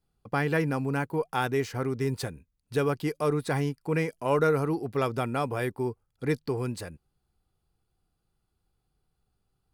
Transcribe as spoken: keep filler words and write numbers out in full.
तपाईँलाई नमूनाको आदेशहरू दिन्छन्, जबकि अरूचाहिँ कुनै अर्डरहरू उपलब्ध नभएको रित्तो हुन्छन्।